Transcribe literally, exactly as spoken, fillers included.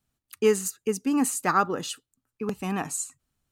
is is being established within us.